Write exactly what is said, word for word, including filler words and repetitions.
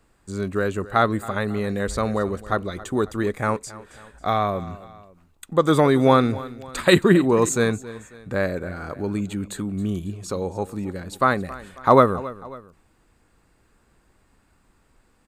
address. You'll probably find me in there somewhere with probably like two or three accounts. Um, but there's only one Tyree Wilson that uh, will lead you to me. So hopefully you guys find that. However,